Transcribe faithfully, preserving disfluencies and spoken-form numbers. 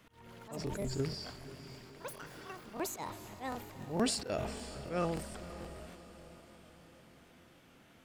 Puzzle pieces. More stuff. Well. More stuff. Well.